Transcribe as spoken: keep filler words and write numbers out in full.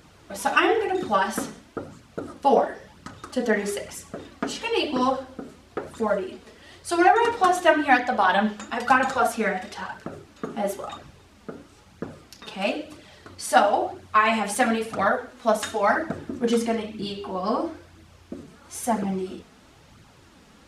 So I'm going to plus four to thirty-six, which is going to equal forty. So whatever I plus down here at the bottom, I've got a plus here at the top as well. Okay, so I have seventy-four plus four, which is going to equal seventy.